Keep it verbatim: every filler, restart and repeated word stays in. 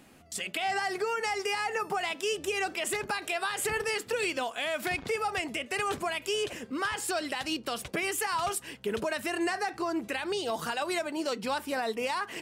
¿Se queda algún aldeano por aquí? Quiero que sepa que va a ser destruido. Efectivamente, tenemos por aquí más soldaditos pesados que no pueden hacer nada contra mí. Ojalá hubiera venido yo hacia la aldea